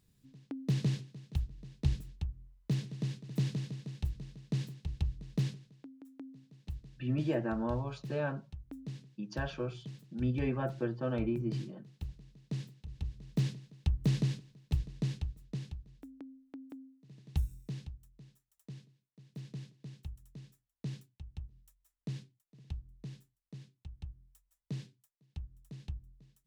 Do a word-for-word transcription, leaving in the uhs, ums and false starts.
bi mila hamabostean, itsasoz, milioi bat pertsona iritsi ziren.